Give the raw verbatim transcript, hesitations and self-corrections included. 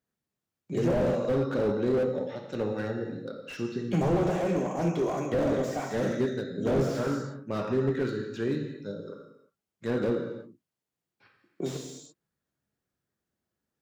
يبقى دنك او بلاي اب او حتى لو هيعمل شوتنج. ما هو ده حلو، عنده عنده مساحه جامد جدا. لو كان مع بلاي ميكر زي تري ده جامد قوي.